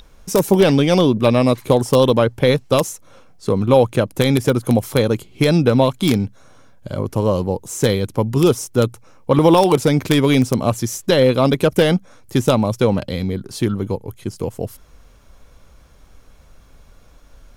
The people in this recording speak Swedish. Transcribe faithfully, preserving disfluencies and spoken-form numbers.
Så förändringar nu, bland annat Carl Söderberg petas. Som lagkapten istället kommer Fredrik Händemark in och tar över C ett på bröstet. Oliver Lauritsen kliver in som assisterande kapten tillsammans då med Emil Sylvegård och Kristoffer